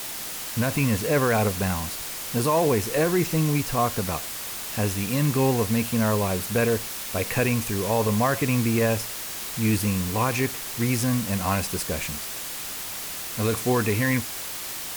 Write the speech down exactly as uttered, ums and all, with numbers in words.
Nothing is ever out of bounds. As always, everything we talk about has the end goal of making our lives better by cutting through all the marketing B S, using logic, reason, and honest discussions. I look forward to hearing